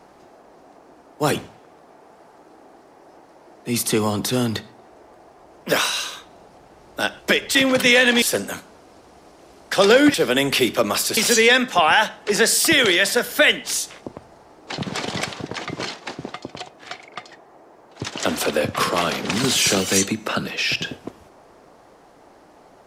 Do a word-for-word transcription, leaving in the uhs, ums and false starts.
Wait. These two aren't turned. That bitch in with the enemy sent them. Collude of an innkeeper must have... ...to the Empire is a serious offence. And for their crimes shall they be punished.